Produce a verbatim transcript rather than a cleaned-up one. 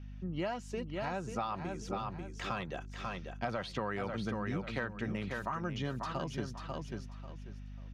Yes, it yes, has it zombies, has zombies, kinda, kinda. As our story As opens, our story a new opens, character new named character Farmer Jim, Farmer tells, Jim his, tells his tells his